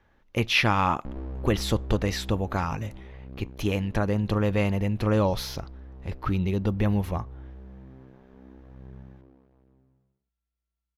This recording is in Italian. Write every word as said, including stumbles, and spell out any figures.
e c'ha quel sottotesto vocale che ti entra dentro le vene, dentro le ossa, e quindi che dobbiamo fare?